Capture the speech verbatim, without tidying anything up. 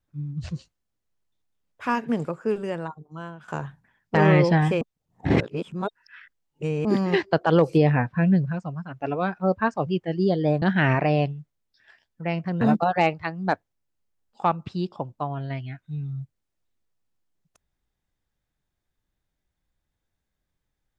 อืมภาคหนึ่งก็คือเรือนรางมากค่ะเอใช่อโอใช่เคเออดีมากเลยอืมแต่ตลกดีอะค่ะภาคหนึ่งภาคสองภาคสามแต่เราว่าเออภาคสองที่อิตาลีอะแรงก็หาแรงแรงทั้งเนื้อแล้วก็แรงทั้งแบบความพีคของตอนอะไรเงี้ยอืม